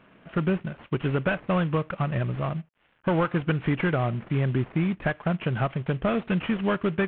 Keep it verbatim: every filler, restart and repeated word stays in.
for Business, which is a best-selling book on Amazon. Her work has been featured on C N B C, TechCrunch, and Huffington Post, and she's worked with big